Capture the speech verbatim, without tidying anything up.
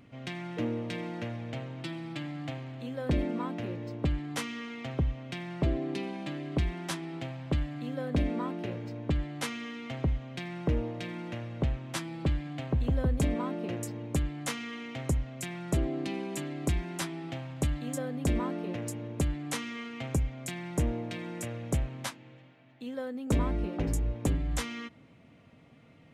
E-learning market. E-learning market. E-learning market. E-learning market. E-learning market.